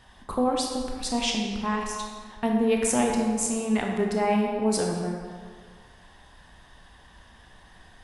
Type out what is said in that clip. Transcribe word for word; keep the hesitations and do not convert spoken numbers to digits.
The course of the procession passed, and the exciting scene of the day was over.